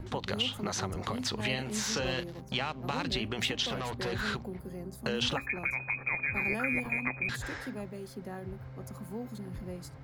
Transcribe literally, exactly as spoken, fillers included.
podcast na samym końcu, więc ja bardziej bym się trzymał tych szlak. Parallel hieraan wordt stukje bij beetje duidelijk wat de gevolgen zijn geweest